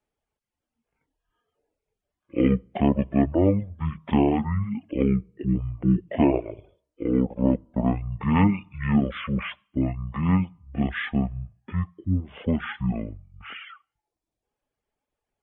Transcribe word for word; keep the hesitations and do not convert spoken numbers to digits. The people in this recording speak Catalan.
El cardenal vicari el convocà, el reprengué i el suspengué de sentir confessions.